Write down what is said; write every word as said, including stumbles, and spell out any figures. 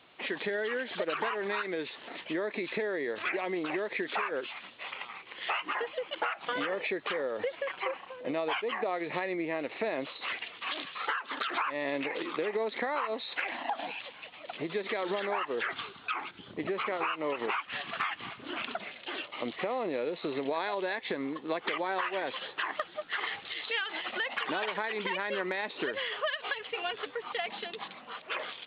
Yorkshire Terriers, but a better name is Yorkie Terrier. I mean Yorkshire Terrier. Yorkshire Terrier. And now the big dog is hiding behind a fence. And there goes Carlos. He just got run over. He just got run over. I'm telling you, this is a wild action, like the Wild West. Now they're hiding behind their master. He wants the protection.